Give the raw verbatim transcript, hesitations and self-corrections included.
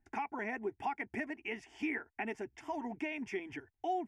Copperhead with Pocket Pivot is here, and it's a total game changer. Old